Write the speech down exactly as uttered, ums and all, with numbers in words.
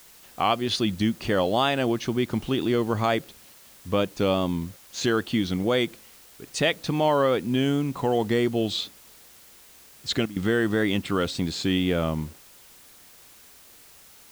Obviously, Duke, Carolina, which will be completely overhyped, but um, Syracuse and Wake. But Tech tomorrow at noon, Coral Gables. It's going to be very, very interesting to see um,